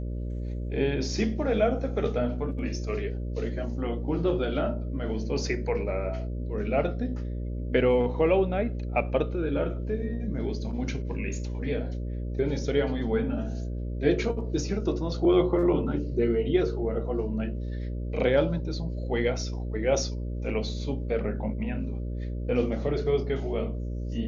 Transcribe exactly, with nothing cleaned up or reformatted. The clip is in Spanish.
Eh, sí por el arte, pero también por la historia. Por ejemplo, Cult of the Land me gustó, sí, por la, por el arte, pero Hollow Knight, aparte del arte, me gustó mucho por la historia. Tiene una historia muy buena. De hecho, es cierto, tú no has jugado Hollow Knight, deberías jugar Hollow Knight. Realmente es un juegazo, juegazo. Te lo súper recomiendo. De los mejores juegos que he jugado.